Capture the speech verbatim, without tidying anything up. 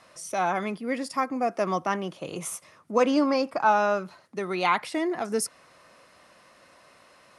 So, I mean, you were just talking about the Multani case. What do you make of the reaction of this